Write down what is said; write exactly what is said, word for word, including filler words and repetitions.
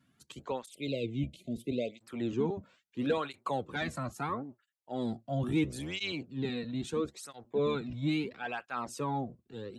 qui construit la vie, qui construit la vie de tous les jours. Puis là, on les compresse ensemble. On, on réduit le, les choses qui ne sont pas liées à l'attention euh,